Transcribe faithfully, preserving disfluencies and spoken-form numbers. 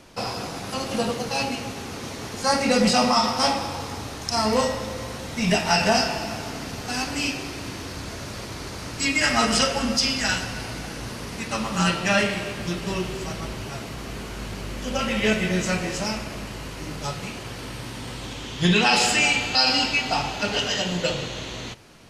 Kalau tidak ada petani, saya tidak bisa makan kalau tidak ada tani. Ini yang harusnya kuncinya. Kita menghargai betul sama petani. Coba dilihat di desa-desa tadi, generasi tani kita ada nggak yang muda?